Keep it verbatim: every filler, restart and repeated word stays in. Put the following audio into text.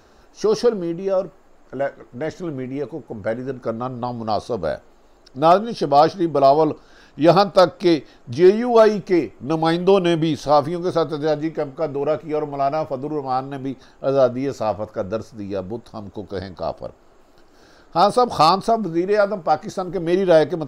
Social media और national media को comparison करना नामुनासिब है। नाज़रीन, शहबाज शरीफ, बिलावल, यहाँ तक कि जे यू आई के नुमाइंदों ने भी सहाफ़ियों के साथ एहतजाजी कैंप का दौरा किया और मौलाना फजलुर रहमान ने भी आज़ादी सहाफ़त का दर्स दिया। बुत हमको कहें काफर। हाँ साहब, खान साहब वज़ीर आज़म पाकिस्तान के मेरी राय के